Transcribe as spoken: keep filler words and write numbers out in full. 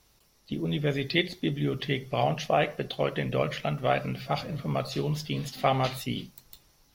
Die Universitätsbibliothek Braunschweig betreut den deutschlandweiten Fachinformationsdienst Pharmazie.